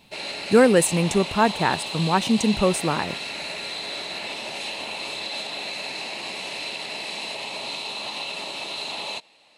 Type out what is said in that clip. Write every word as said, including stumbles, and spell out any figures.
You're listening to a podcast from Washington Post Live.